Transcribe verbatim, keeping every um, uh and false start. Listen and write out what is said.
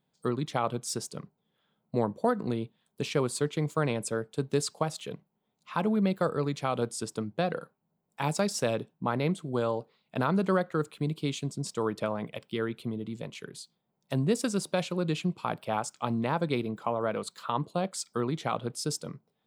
early childhood system. More importantly, the show is searching for an answer to this question: how do we make our early childhood system better? As I said, my name's Will, and I'm the Director of Communications and Storytelling at Gary Community Ventures. And this is a special edition podcast on navigating Colorado's complex early childhood system.